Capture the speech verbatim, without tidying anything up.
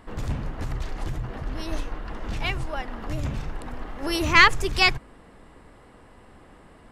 We, everyone, we, we have to get